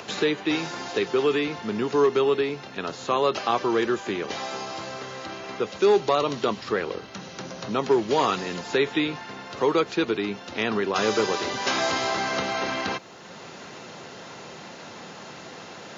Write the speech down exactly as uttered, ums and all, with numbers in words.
Safety, stability, maneuverability, and a solid operator feel. The Fill Bottom Dump Trailer, number one in safety, productivity, and reliability.